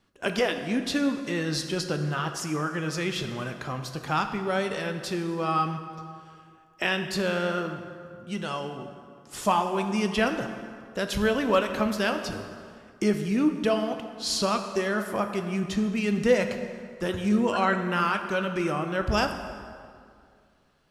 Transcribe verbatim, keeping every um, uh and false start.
Again, YouTube is just a Nazi organization when it comes to copyright and to, um, and to, you know, following the agenda. That's really what it comes down to. If you don't suck their fucking YouTubian dick, then you are not going to be on their platform.